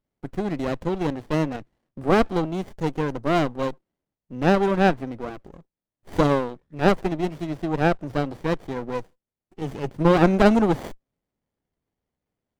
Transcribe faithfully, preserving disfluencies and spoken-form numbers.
opportunity. I totally understand that. Garoppolo needs to take care of the Browns, but now we don't have Jimmy Garoppolo. So now it's going to be interesting to see what happens down the stretch here with, it's, it's more, I'm, I'm going to